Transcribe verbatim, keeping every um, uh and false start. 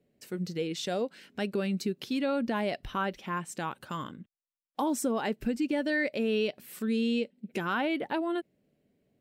from today's show by going to keto diet podcast dot com. Also, I've put together a free guide, I want to